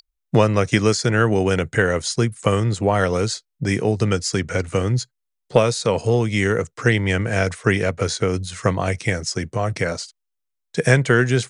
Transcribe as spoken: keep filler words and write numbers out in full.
One lucky listener will win a pair of Sleep Phones Wireless, the ultimate sleep headphones, plus a whole year of premium ad-free episodes from I Can't Sleep podcast. To enter, just